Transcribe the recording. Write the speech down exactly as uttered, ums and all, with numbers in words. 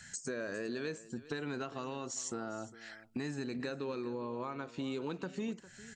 بس لبست الترم ده خلاص، آه، نزل الجدول و- وانا فيه وانت فيه.